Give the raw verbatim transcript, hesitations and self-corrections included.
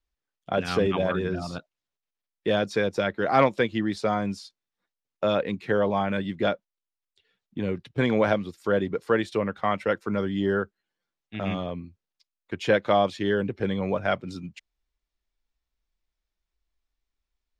I'd no, say that is, yeah, I'd say that's accurate. I don't think he resigns uh, in Carolina. You've got, you know, depending on what happens with Freddie, but Freddie's still under contract for another year. Mm-hmm. Um, Kochekov's here, and depending on what happens in